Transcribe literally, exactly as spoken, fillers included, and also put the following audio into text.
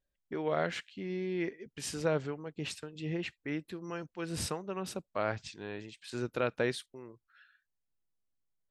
Eu acho que precisa haver uma questão de respeito e uma imposição da nossa parte, né? A gente precisa tratar isso com